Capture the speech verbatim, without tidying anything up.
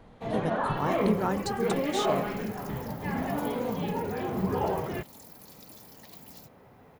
He went quietly round to the tool shed.